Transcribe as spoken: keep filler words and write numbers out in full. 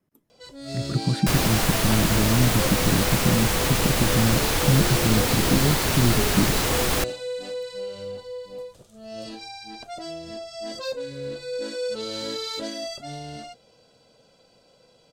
El propósito principal de una visita a la oficina es proporcionar un administrativo y directivo.